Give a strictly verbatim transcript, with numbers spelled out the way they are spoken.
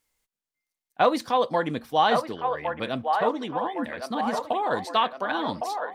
I always call it Marty McFly's DeLorean, but I'm totally wrong there. It's not his car. It's Doc Brown's.